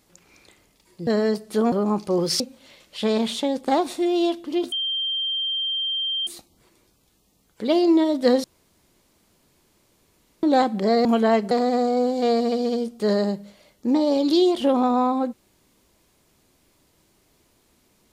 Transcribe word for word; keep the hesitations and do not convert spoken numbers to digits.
Ton pouce cherche à fuir plus pleine de la belle la guette, mais l'iront